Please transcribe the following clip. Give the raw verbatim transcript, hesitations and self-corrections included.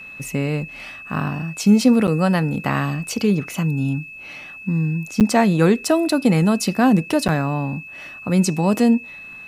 모습 아, 진심으로 응원합니다. 칠일육삼 님. 음, 진짜 이 열정적인 에너지가 느껴져요. 어, 왠지 뭐든